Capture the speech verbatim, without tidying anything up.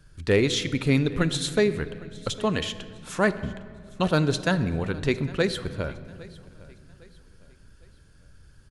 For days she became the prince's favorite, astonished, frightened, not understanding what had taken place with her.